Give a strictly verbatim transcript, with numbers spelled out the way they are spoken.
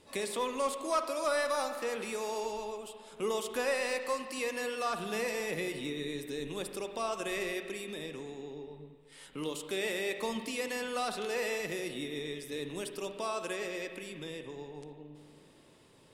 Que son los cuatro evangelios los que contienen las leyes de nuestro Padre primero, los que contienen las leyes de nuestro Padre primero.